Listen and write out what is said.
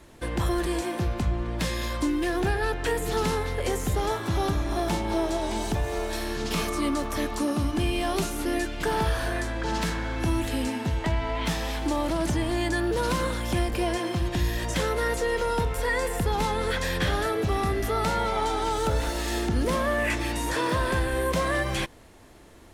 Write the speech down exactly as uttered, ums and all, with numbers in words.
운명 앞에 서 있어. 깨지 못할 꿈이었을까. 우리 멀어지는 너에게 전하지 못했어. 한 번 더 널 사랑해.